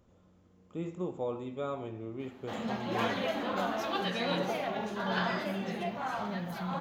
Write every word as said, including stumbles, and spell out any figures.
please look for Livia when you reach Preston Road